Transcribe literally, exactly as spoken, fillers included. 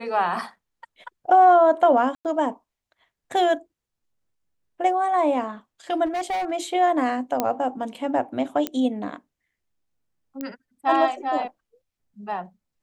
ดีกว่าเออแต่ว่าคือแบบคือเรียกว่าอะไรอ่ะคือมันไม่ใช่ไม่เชื่อนะแต่ว่าแบบมันแค่แบบไม่ค่อยอินอ่ะอืมใช่มันรู้สึกใช่แบบแบบ